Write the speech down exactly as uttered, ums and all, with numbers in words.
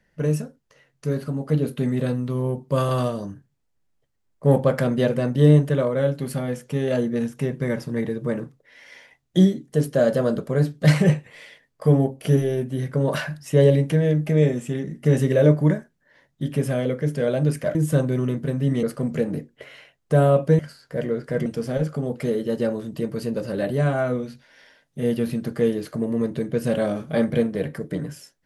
presa. Entonces como que yo estoy mirando pa, como para cambiar de ambiente laboral. Tú sabes que hay veces que pegarse un aire es bueno. Y te estaba llamando por eso. Como que dije como, "Ah, si hay alguien que me, que me, si- que me sigue la locura y que sabe lo que estoy hablando, es Carlos. Pensando en un emprendimiento, los comprende. Estaba pe- Carlos, Carlitos, ¿sabes? Como que ya llevamos un tiempo siendo asalariados. Eh, yo siento que es como momento de empezar a, a emprender. ¿Qué opinas?